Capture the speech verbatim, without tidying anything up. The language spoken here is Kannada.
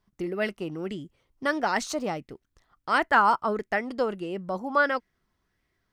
ತಿಳುವಳ್ಕೆ ನೋಡಿ ನಂಗ್ ಆಶ್ಚರ್ಯ ಆಯ್ತು. ಆತ ಅವ್ರ್ ತಂಡದೋರ್ಗೆ ಬಹುಮಾನ